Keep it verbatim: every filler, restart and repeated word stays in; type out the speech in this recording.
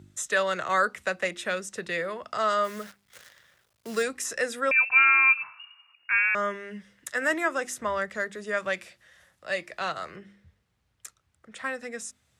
still an arc that they chose to do. Um, Luke's is really, um, and then you have, like, smaller characters. You have, like, like, um, I'm trying to think of